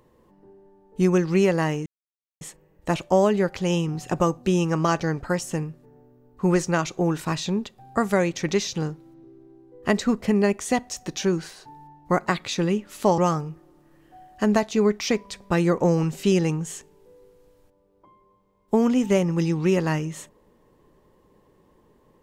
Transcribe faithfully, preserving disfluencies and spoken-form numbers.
You will realise that all your claims about being a modern person who is not old-fashioned or very traditional, and who can accept the truth, were actually full wrong, and that you were tricked by your own feelings. Only then will you realise